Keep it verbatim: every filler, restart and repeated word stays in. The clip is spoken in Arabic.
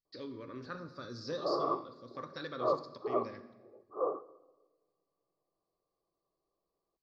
قوي برضه. انا مش عارف ف- ازاي اصلا اتفرجت عليه بعد ما شفت التقييم ده يعني.